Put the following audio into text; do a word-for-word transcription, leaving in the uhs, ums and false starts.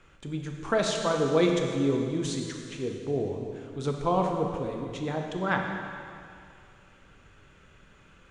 To be depressed by the weight of the ill usage which he had borne was a part of the play which he had to act.